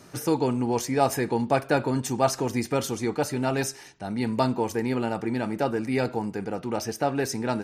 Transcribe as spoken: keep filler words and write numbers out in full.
Con nubosidad compacta, con chubascos dispersos y ocasionales, también bancos de niebla en la primera mitad del día, con temperaturas estables, sin grandes